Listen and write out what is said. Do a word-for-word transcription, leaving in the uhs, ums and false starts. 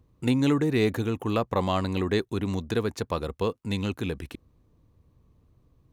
നിങ്ങളുടെ രേഖകൾക്കുള്ള പ്രമാണങ്ങളുടെ ഒരു മുദ്രവച്ച പകർപ്പ് നിങ്ങൾക്ക് ലഭിക്കും.